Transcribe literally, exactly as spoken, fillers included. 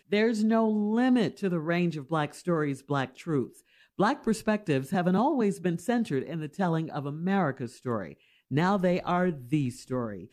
There's no limit to the range of Black stories, Black truths. Black perspectives haven't always been centered in the telling of America's story. Now they are the story.